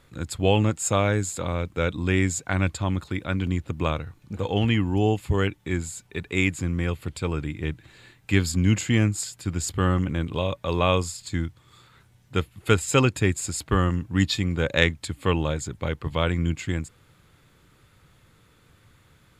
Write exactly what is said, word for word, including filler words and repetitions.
It's walnut-sized, uh, that lays anatomically underneath the bladder. The only role for it is it aids in male fertility. It gives nutrients to the sperm, and it lo- allows to, the facilitates the sperm reaching the egg to fertilize it by providing nutrients.